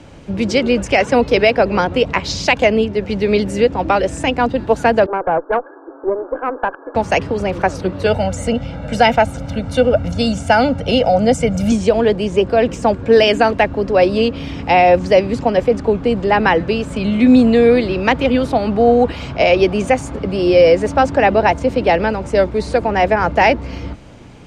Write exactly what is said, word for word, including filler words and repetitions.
Le budget de l'éducation au Québec a augmenté à chaque année depuis deux mille dix-huit. On parle de cinquante-huit pour cent d'augmentation. Il y a une grande partie consacrée aux infrastructures. On le sait, plus infrastructures vieillissantes et on a cette vision là, des écoles qui sont plaisantes à côtoyer. Euh, vous avez vu ce qu'on a fait du côté de la Malbaie. C'est lumineux, les matériaux sont beaux. Euh, il y a des, as- des euh, espaces collaboratifs également. Donc, c'est un peu ça qu'on avait en tête.